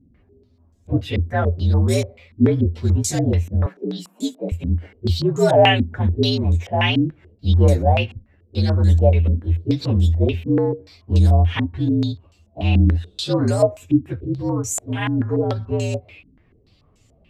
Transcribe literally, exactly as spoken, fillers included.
put yourself in a way where you position yourself to receive the thing. If you go around complaining and crying, you get right, you're not going to get it. But if you can be grateful, you know, happy, and show love, speak to people, smile, go out there,